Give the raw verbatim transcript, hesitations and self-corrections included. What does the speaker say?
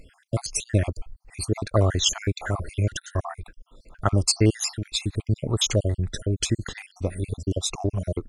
Next step is let eyes straight out left side, and the teeth which you can get restrained go too clear that you have lost all hope.